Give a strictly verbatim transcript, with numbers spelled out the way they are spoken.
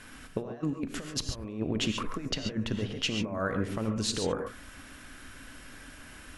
The lad leaped from his pony, which he quickly tethered to the hitching bar in front of the store.